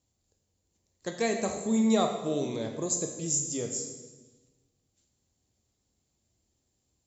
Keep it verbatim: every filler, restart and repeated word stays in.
Какая-то хуйня полная, просто пиздец.